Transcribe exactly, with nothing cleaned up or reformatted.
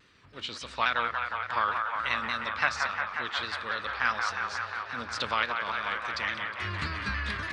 which is the flatter part, and then the Pessa, which is where the palace is, and it's divided by like the Danube.